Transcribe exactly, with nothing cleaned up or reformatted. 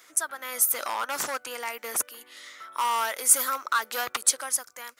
सा बना है, इससे ऑन ऑफ होती है लाइट इसकी, और इसे हम आगे और पीछे कर सकते हैं।